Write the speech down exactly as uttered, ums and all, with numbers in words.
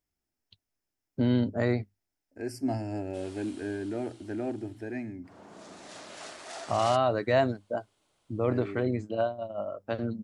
امم ايه. اسمها ذا لورد اوف ذا رينج. اه ده جامد ده. لورد اوف رينجز ده فيلم